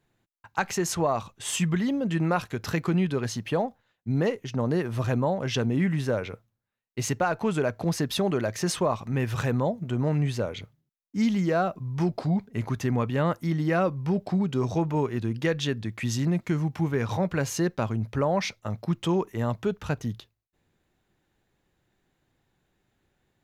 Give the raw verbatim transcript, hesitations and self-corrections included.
Accessoire sublime d'une marque très connue de récipients, mais je n'en ai vraiment jamais eu l'usage. Et c'est pas à cause de la conception de l'accessoire, mais vraiment de mon usage. Il y a beaucoup, écoutez-moi bien, il y a beaucoup de robots et de gadgets de cuisine que vous pouvez remplacer par une planche, un couteau et un peu de pratique.